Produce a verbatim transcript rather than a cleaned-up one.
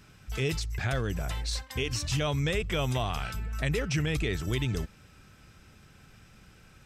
It's paradise. It's Jamaica Mon. And Air Jamaica is waiting to